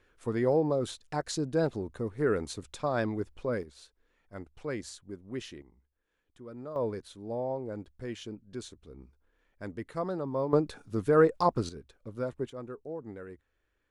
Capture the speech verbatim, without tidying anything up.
for the almost accidental coherence of time with place, and place with wishing, to annul its long and patient discipline, and become in a moment the very opposite of that which under ordinary